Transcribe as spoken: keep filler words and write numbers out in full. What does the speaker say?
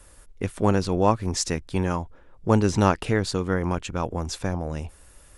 If one is a walking stick, you know, one does not care so very much about one's family.